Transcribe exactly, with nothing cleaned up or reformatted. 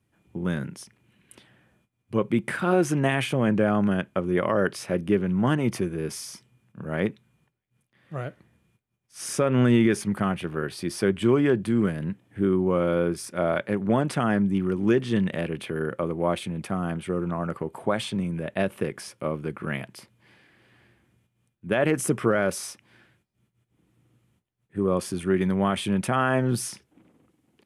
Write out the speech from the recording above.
lens. But because the National Endowment of the Arts had given money to this, right? Right. Suddenly you get some controversy. So Julia Duin, who was uh, at one time the religion editor of the Washington Times, wrote an article questioning the ethics of the grant. That hits the press. Who else is reading the Washington Times?